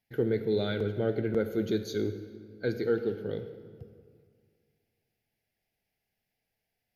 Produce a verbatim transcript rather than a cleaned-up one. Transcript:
Micro line was marketed by Fujitsu as the Urko Pro.